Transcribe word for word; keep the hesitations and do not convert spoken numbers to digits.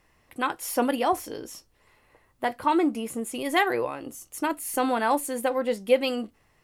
not somebody else's. That common decency is everyone's. It's not someone else's that we're just giving